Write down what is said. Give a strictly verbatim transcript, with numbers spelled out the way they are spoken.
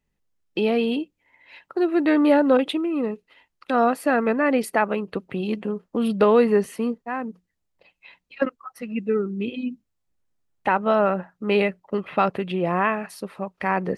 E aí, quando eu fui dormir à noite, menina, nossa, meu nariz estava entupido, os dois assim, sabe? Eu não consegui dormir, tava meio com falta de ar, sufocada